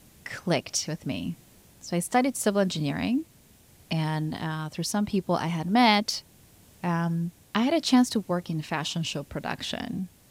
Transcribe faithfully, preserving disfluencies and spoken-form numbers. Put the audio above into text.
clicked with me. So I studied civil engineering, and uh, through some people I had met, um, I had a chance to work in fashion show production.